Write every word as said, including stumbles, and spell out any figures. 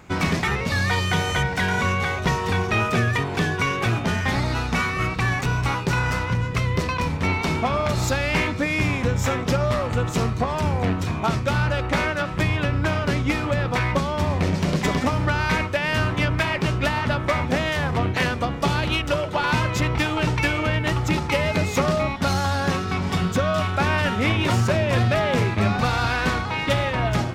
Oh, Saint Peter, Saint Joseph, Saint Paul, I've got a kind of feeling none of you ever fall. So come right down, you magic ladder from heaven, and before you know what you're doing, doing it together so fine, so fine. He said,